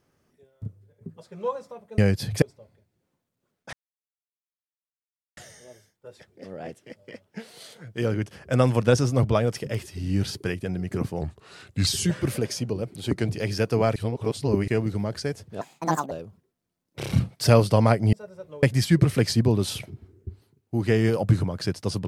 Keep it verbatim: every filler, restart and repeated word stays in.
Als je nog een stap kunt... Uit. Ik zeg... een stapje. Dat is goed. Alright. Heel goed. En dan voor de rest is het nog belangrijk dat je echt hier spreekt in de microfoon. Die is super flexibel, hè. Dus je kunt die echt zetten waar je gewoon op je op je gemak zit. Ja, en dan blijven. Zelfs dat maakt niet... Echt, die is super flexibel, dus hoe jij je op je gemak zit, dat is het